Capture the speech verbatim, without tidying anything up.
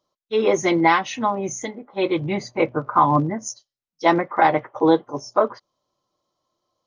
He is a nationally syndicated newspaper columnist, Democratic political spokesman,